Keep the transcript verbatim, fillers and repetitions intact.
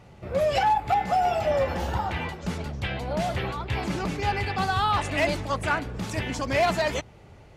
Schau mir nicht einmal an! elf Prozent sind schon mehr selbst.